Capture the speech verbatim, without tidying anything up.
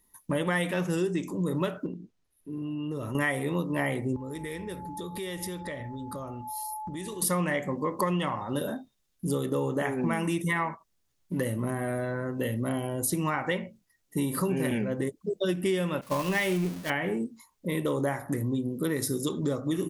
Máy bay các thứ thì cũng phải mất nửa ngày đến một ngày thì mới đến được chỗ kia, chưa kể mình còn ví dụ sau này còn có con nhỏ nữa, rồi đồ đạc Ừ. mang đi theo để mà để mà sinh hoạt ấy, thì không thể Ừ. là đến cái nơi kia mà có ngay những cái cái đồ đạc để mình có thể sử dụng được, ví dụ